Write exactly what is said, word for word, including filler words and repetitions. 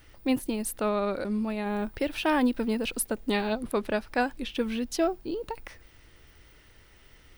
Więc nie jest to moja pierwsza, ani pewnie też ostatnia poprawka jeszcze w życiu i tak.